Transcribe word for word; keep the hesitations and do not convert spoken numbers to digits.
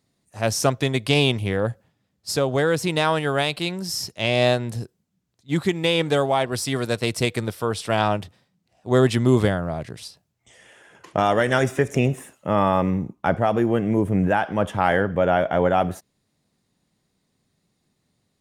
has something to gain here. So where is he now in your rankings? And you can name their wide receiver that they take in the first round. Where would you move Aaron Rodgers? Uh, right now he's fifteenth. Um, I probably wouldn't move him that much higher, but I, I would obviously